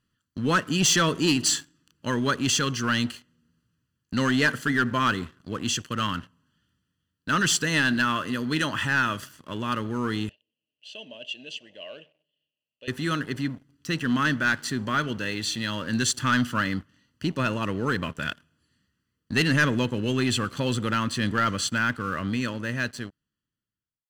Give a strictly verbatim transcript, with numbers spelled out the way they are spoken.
what ye shall eat or what ye shall drink, nor yet for your body what ye shall put on. Now understand, now, you know, we don't have a lot of worry so much in this regard. But if you if you take your mind back to Bible days, you know, in this time frame, people had a lot of worry about that. They didn't have a local Woolies or Kohl's to go down to and grab a snack or a meal. They had to